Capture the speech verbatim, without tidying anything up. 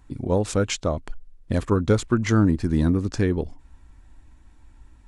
well fetched up, after a desperate journey to the end of the table.